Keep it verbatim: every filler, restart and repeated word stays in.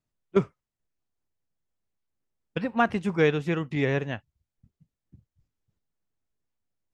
Duh, berarti mati juga itu si Rudy akhirnya.